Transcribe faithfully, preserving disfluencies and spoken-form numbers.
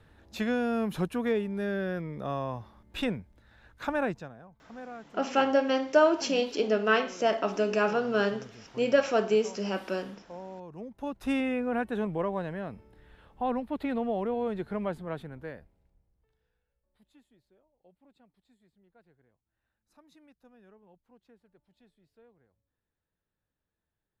지금 저쪽에 있는 어, 핀 카메라 있잖아요. 카메라 A fundamental change in the mindset of the government needed for this to happen. 어, 롱포팅을 할 때 저는 뭐라고 하냐면 아, 롱포팅이 너무 어려워요. 이제 그런 말씀을 하시는데 붙일 수 있어요? 어프로치 하면 붙일 수 있습니까? 제가 그래요. 삼십 미터면 여러분 어프로치 했을 때 붙일 수 있어요? 그래요.